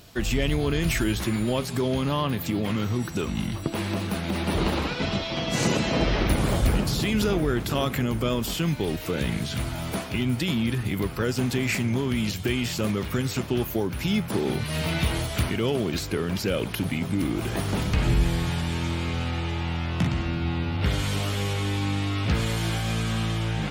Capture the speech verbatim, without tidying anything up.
their genuine interest in what's going on if you want to hook them. It seems that we're talking about simple things. Indeed, if a presentation movie is based on the principle for people, it always turns out to be good.